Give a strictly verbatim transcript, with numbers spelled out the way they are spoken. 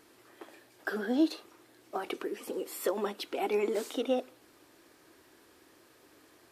Good. Waterproofing is so much better. Look at it.